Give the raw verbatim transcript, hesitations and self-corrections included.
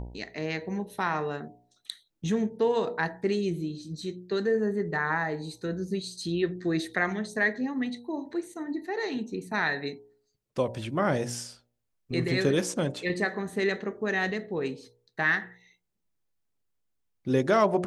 é, como fala, juntou atrizes de todas as idades, todos os tipos, para mostrar que realmente corpos são diferentes, sabe? Top demais. E Muito daí eu, interessante. eu te aconselho a procurar depois, tá? Legal, vou